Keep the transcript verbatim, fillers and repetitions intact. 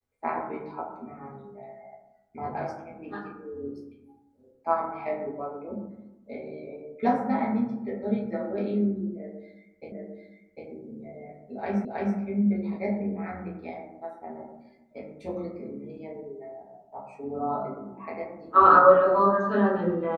ساعات بيتحط مع ال مع الآيس كريم بيدّي له طعم حلو برضه، آآ plus بقى إن أنتِ بتقدري تزوّقي ال ال ال الآيس الآيس كريم بالحاجات اللي عندِك، يعني مثلًا الchocolate اللي هي ال المبشورة، الحاجات دي. آه، أو اللي هو مثلًا ال